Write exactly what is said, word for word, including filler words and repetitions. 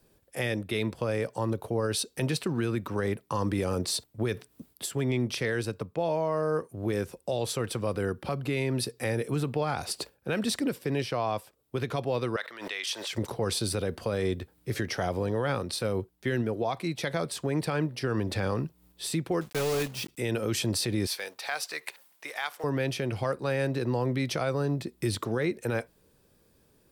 and gameplay on the course, and just a really great ambiance with swinging chairs at the bar, with all sorts of other pub games, and it was a blast. And I'm just going to finish off with a couple other recommendations from courses that I played if you're traveling around. So if you're in Milwaukee, check out Swing Time Germantown. Seaport Village in Ocean City is fantastic. The aforementioned Heartland in Long Beach Island is great, and I